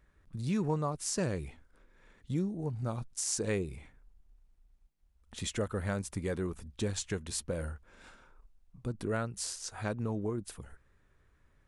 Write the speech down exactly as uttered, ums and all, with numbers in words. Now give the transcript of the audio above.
You will not say. You will not say. She struck her hands together with a gesture of despair, but Durrance had no words for her.